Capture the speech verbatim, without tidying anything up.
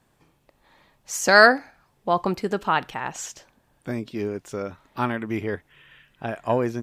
Sir, welcome to the podcast. Thank you. It's an honor to be here. I always